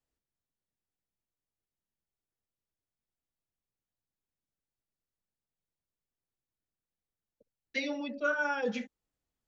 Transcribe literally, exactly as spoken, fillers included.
Tenho muita